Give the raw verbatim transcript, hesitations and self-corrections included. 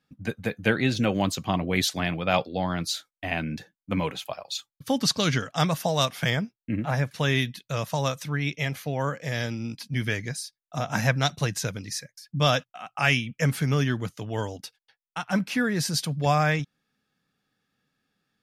th- th- there is no Once Upon a Wasteland without Lawrence and the Modus Files. Full disclosure, I'm a Fallout fan. Mm-hmm. I have played uh, Fallout three and four and New Vegas. Uh, I have not played seventy-six, but I am familiar with the world. I- I'm curious as to why